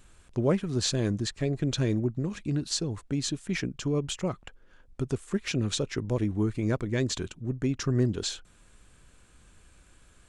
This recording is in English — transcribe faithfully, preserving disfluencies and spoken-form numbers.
The weight of the sand this can contain would not in itself be sufficient to obstruct, but the friction of such a body working up against it would be tremendous.